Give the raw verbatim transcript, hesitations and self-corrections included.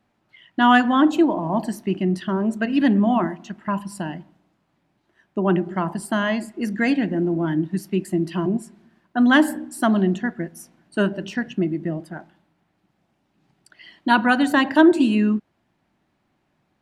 Now I want you all to speak in tongues, but even more to prophesy. The one who prophesies is greater than the one who speaks in tongues, unless someone interprets, so that the church may be built up. Now, brothers, I come to you